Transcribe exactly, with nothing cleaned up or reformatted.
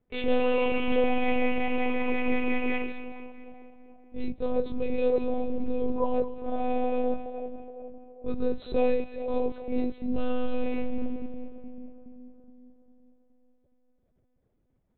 Because we are on the right path for the sake of His name.